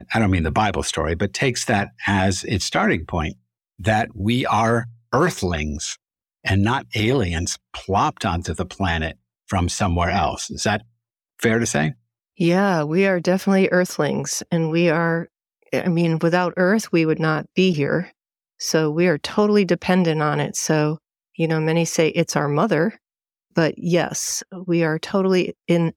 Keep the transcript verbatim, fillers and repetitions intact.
I don't mean the Bible story, but takes that as its starting point, that we are earthlings and not aliens plopped onto the planet from somewhere else. Is that fair to say? Yeah, we are definitely earthlings. And we are, I mean, without Earth, we would not be here. So we are totally dependent on it. So, you know, many say it's our mother, but yes, we are totally in